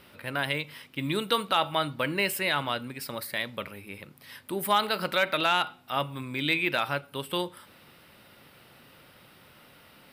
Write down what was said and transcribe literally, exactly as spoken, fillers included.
कहना है कि न्यूनतम तापमान बढ़ने से आम आदमी की समस्याएं बढ़ रही है। तूफान का खतरा टला, अब मिलेगी राहत। दोस्तों